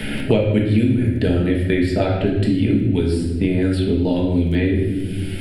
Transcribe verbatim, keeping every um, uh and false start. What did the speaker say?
What would you have done if they talked it to you? Was the answer long we made.